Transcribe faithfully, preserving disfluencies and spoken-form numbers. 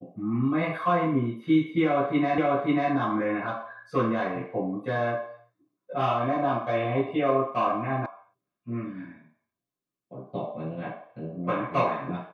ผมไม่ค่อยมีที่เที่ยวที่แนะเที่ยวที่แนะนำเลยนะครับส่วนใหญ่ผมจะเอ่อแนะนำไปให้เที่ยวตอนหน้าหนาวอืมฝนตกมันแบบมันฝนตก หนาวหนาวปะ